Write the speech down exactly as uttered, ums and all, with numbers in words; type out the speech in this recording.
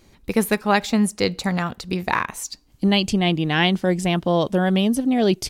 because the collections did turn out to be vast. In nineteen ninety-nine, for example, the remains of nearly